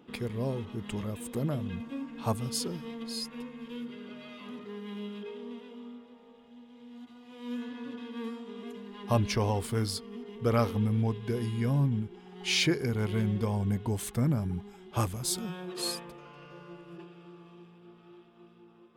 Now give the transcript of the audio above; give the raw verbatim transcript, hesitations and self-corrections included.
که راه تو رفتنم هوس است. همچو حافظ به رغم مدعیان شعر رندانه گفتنم هوس است.